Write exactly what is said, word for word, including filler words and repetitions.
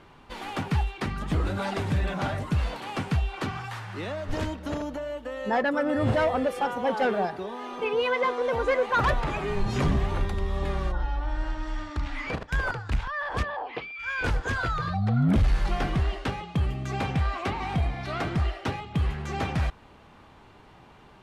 Madam अभी रुक जाओ, अंदर साफ सफाई चल रहा है। फिर ये मतलब तुमने मुझे रुकावट।